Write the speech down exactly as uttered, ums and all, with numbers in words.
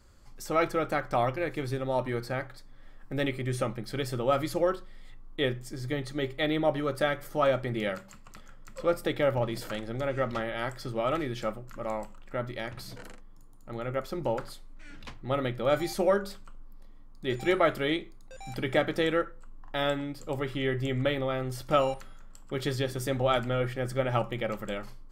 select to attack target, that gives it a mob you attacked, and then you can do something. So this is the Levy Sword. It is going to make any mob you attack fly up in the air. So let's take care of all these things. I'm gonna grab my axe as well. I don't need a shovel, but I'll grab the axe. I'm gonna grab some bolts. I'm gonna make the Levy Sword, the three by three, the Decapitator, and over here the mainland spell, which is just a simple add motion that's gonna help me get over there.